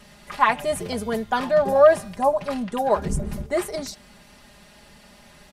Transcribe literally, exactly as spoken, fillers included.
Cactus is when thunder roars, go indoors. This is